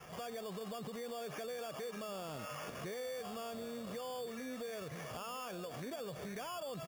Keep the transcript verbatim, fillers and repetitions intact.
Los dos van subiendo a la escalera. Kesman, Kesman y Joe líder. Ah, lo, mira, los tiraron.